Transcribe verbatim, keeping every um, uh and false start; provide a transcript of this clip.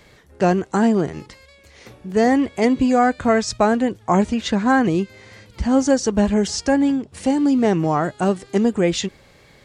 Gun Island. Then N P R correspondent Aarti Shahani tells us about her stunning family memoir of immigration.